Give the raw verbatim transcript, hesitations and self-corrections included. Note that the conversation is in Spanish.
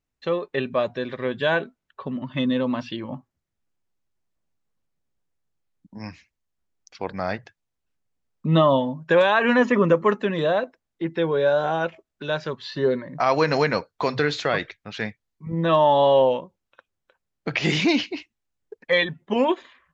So, el Battle Royale como género masivo. Mm, Fortnite. No, te voy a dar una segunda oportunidad y te voy a dar las opciones. Ah, bueno, bueno, Ok. Counter-Strike, no sé. No, Ok. el P U B G